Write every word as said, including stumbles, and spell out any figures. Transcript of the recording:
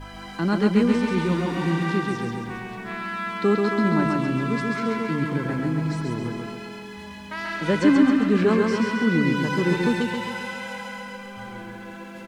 Она добилась приема у Венкельза. Тот внимательно выслушал и не проронил ни слова. Затем она побежала к Сейфуллиной, которая тотчас